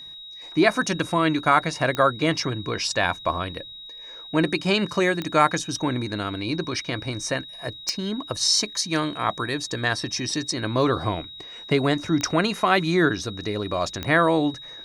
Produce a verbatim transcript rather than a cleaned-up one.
The effort to define Dukakis had a gargantuan Bush staff behind it. When it became clear that Dukakis was going to be the nominee, the Bush campaign sent a team of six young operatives to Massachusetts in a motorhome. They went through twenty-five years of the Daily Boston Herald,